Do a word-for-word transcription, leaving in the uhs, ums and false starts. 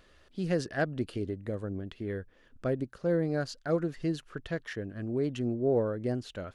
He has abdicated government here by declaring us out of his protection and waging war against us.